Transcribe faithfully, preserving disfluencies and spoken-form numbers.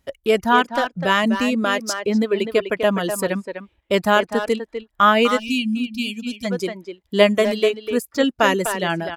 യഥാർത്ഥ bandy match എന്ന് വിളിക്കപ്പെട്ട മത്സരം യഥാർത്ഥത്തിൽ ആയിരത്തി എണ്ണൂറ്റി എഴുപത്തിയഞ്ചിൽ ലണ്ടനിലെ ക്രിസ്റ്റൽ പാലസിലാണ്